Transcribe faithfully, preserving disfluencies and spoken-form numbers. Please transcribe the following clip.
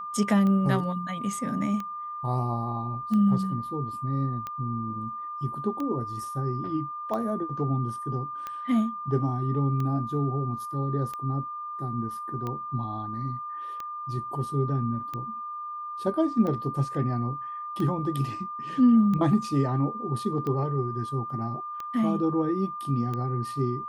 時間はい。が問題ですよね。ああ、うん。確かにそうですね。うん。行くところは実際いっぱいあると思うんですけど、はい。で、まあ、いろんな情報も伝わりやすくなったんですけど、まあね、実行する段になると、社会人になると確かにあの、基本的に うん。毎日あのお仕事があるでしょうから、はい。ハードルは一気に上がるし、